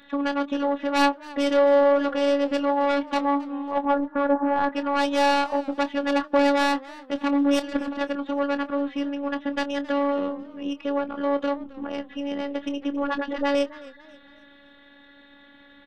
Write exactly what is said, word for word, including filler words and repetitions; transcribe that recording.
Una noche luego se va, pero lo que desde luego estamos avisados a que no haya ocupación de las cuevas, estamos muy atentos a que no se vuelvan a producir ningún asentamiento y que bueno, lo otro es en definitiva una manera de